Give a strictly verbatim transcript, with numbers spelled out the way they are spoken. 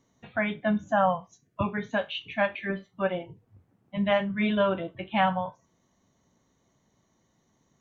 afraid themselves over such treacherous footing, and then reloaded the camels.